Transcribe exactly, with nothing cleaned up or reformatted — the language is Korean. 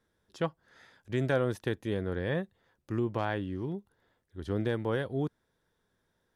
그렇죠? 린다 론스테트의 노래 Blue Bayou, 그리고 존 덴버의 오